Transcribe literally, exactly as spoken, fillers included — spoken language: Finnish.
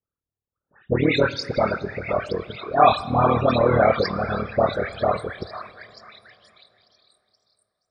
No kiitos, että kannattit tätä absoluuttisesti. Jaa, mä haluan sanoa yhden asian, mä sanon tarpeeksi tarpeeksi.